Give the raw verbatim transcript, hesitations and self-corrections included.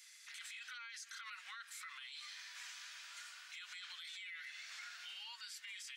If you guys come and work for me, you'll be able to hear all this music